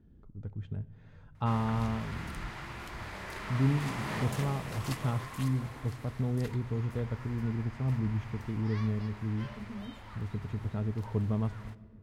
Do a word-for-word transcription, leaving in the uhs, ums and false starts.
tak už ne. A dům docela asi částí podstatnou je i to, že to je takový někdy docela bludiště ty úrovně jednotlivý, mm-hmm. kde se počít pochází jako chodbama